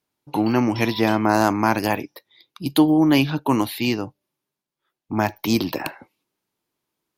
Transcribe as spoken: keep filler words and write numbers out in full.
con una mujer llamada Margaret y tuvo una hija conocido, Matilda.